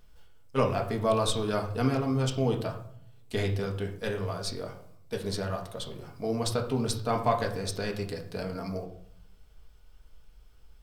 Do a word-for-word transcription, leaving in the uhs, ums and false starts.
Meillä on läpivalasuja ja meillä on myös muita kehitelty erilaisia teknisiä ratkaisuja. Muun muassa tunnistetaan paketeista etikettejä ynnä muu.